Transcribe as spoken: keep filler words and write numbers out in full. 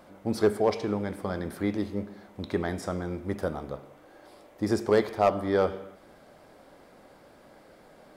unsere Vorstellungen von einem friedlichen und gemeinsamen Miteinander. Dieses Projekt haben wir